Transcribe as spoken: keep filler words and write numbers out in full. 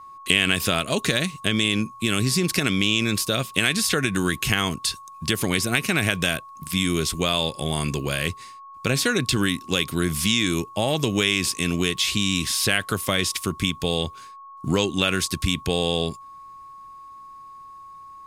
And I thought, okay, I mean, you know, he seems kind of mean and stuff. And I just started to recount different ways. And I kind of had that view as well along the way. But I started to re, like review all the ways in which he sacrificed for people, wrote letters to people.